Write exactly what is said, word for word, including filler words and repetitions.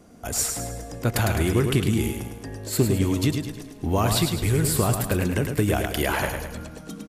तथा रेवड़ के लिए सुनियोजित वार्षिक भेड़ स्वास्थ्य कैलेंडर तैयार किया है।